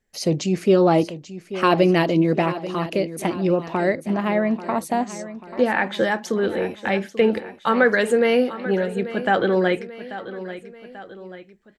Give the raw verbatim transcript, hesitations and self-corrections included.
So do you feel like so do you feel having like that in your back pocket your set back you apart in the hiring process? Yeah, actually, absolutely. I think on my resume, you know, you put that little like,